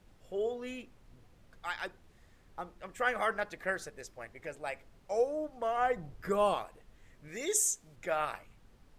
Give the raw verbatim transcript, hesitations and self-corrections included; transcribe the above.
Holy, I, I I'm I'm trying hard not to curse at this point because like, oh my God, this guy